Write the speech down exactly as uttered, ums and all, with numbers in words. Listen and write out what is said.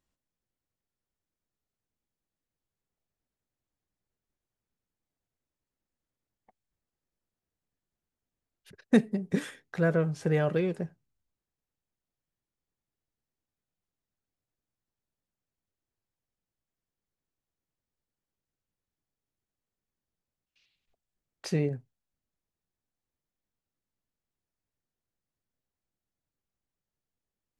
Claro, sería horrible. Sí,